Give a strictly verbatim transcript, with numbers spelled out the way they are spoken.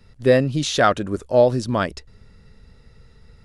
Then he shouted with all his might,